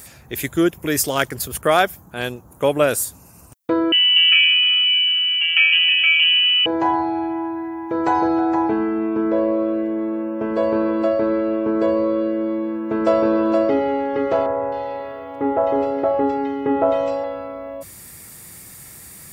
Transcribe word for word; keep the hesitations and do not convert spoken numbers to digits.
If you could, please like and subscribe, and God bless.